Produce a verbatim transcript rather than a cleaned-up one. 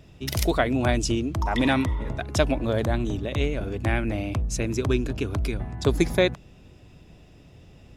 Quốc khánh mùng hai tháng chín, tám mươi năm. Hiện tại chắc mọi người đang nghỉ lễ ở Việt Nam nè, xem diễu binh các kiểu các kiểu, trông thích phết.